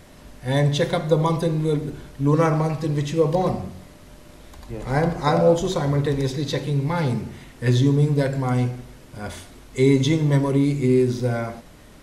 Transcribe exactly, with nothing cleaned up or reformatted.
and check up the month in lunar month in which you were born. Yes. I am I am also simultaneously checking mine, assuming that my uh, aging memory is uh,